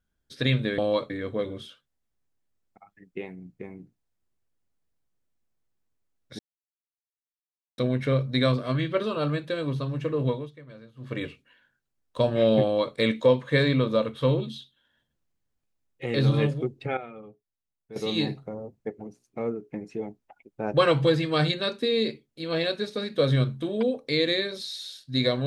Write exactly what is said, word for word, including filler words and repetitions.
stream de videojuegos. Ah, entiendo, entiendo. Mucho, digamos, a mí personalmente me gustan mucho los juegos que me hacen sufrir, como el Cuphead y los Dark Souls. Eh, Esos los he son, ju- escuchado, pero sí, nunca he prestado atención. ¿Qué tal? bueno, pues imagínate, imagínate esta situación. Tú eres, digamos,